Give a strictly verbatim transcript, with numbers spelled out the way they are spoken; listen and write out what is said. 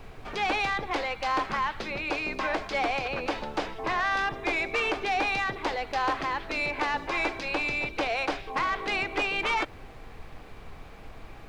Day Angelica, happy birthday. Happy B-Day, Angelica, happy, happy B-Day. Happy B-Day.